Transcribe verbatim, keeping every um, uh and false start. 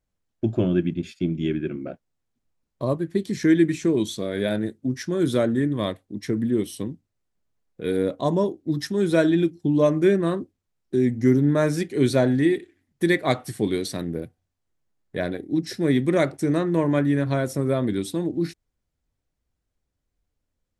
Bu konuda bilinçliyim diyebilirim ben. Abi peki şöyle bir şey olsa yani uçma özelliğin var, uçabiliyorsun. Ee, ama uçma özelliğini kullandığın an e, görünmezlik özelliği direkt aktif oluyor sende. Yani uçmayı bıraktığın an normal yine hayatına devam ediyorsun ama